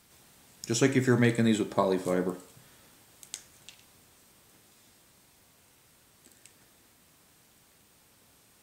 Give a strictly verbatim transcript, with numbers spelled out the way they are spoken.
Just like if you're making these with polyfiber.